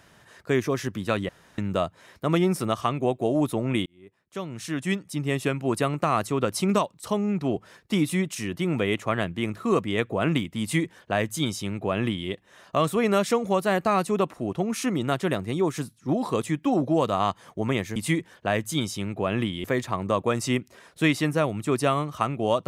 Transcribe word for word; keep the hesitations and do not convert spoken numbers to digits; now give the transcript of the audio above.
可以说是比较严峻的。那么因此呢，韩国国务总理郑世军今天宣布将大邱的清道、청도地区指定为传染病特别管理地区来进行管理。呃，所以呢，生活在大邱的普通市民呢，这两天又是如何去度过的啊？我们也是地区来进行管理，非常的关心。所以现在我们就将韩国